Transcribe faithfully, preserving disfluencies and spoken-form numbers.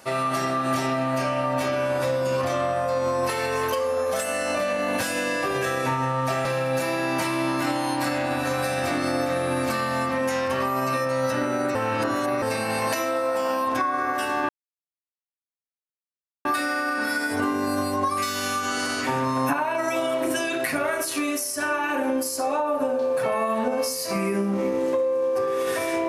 Saw the Colosseum.